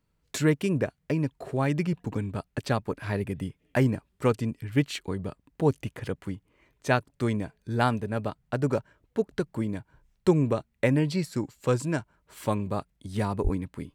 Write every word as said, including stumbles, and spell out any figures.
ꯇ꯭ꯔꯦꯀꯤꯡꯗ ꯑꯩꯅ ꯈ꯭ꯋꯥꯏꯗꯒꯤ ꯄꯨꯒꯟꯕ ꯑꯆꯥꯄꯣꯠ ꯍꯥꯏꯔꯒꯗꯤ ꯑꯩꯅ ꯄ꯭ꯔꯣꯇꯤꯟ ꯔꯤꯆ ꯑꯣꯏꯕ ꯄꯣꯠꯇꯤ ꯈꯔ ꯄꯨꯏ꯫ ꯆꯥꯛ ꯇꯣꯏꯅ ꯂꯥꯝꯗꯅꯕ ꯑꯗꯨꯒ ꯄꯨꯛꯇ ꯀꯨꯏꯅ ꯇꯨꯡꯕ ꯑꯦꯅꯔꯖꯤꯁꯨ ꯐꯖꯅ ꯐꯪꯕ ꯌꯥꯕ ꯑꯣꯏꯅ ꯄꯨꯏ꯫